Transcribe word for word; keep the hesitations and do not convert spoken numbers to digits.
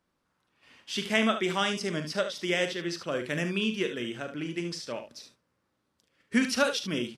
She came up behind him and touched the edge of his cloak, and immediately her bleeding stopped. "Who touched me?"